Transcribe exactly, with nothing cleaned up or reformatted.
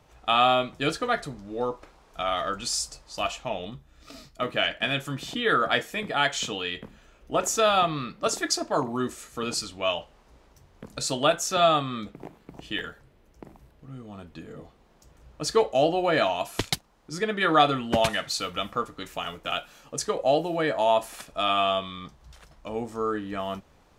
Um, yeah, let's go back to warp, uh, or just slash home. Okay, and then from here, I think actually, let's, um, let's fix up our roof for this as well. So let's, um, here. What do we want to do? Let's go all the way off. This is going to be a rather long episode, but I'm perfectly fine with that. Let's go all the way off, um, over yon.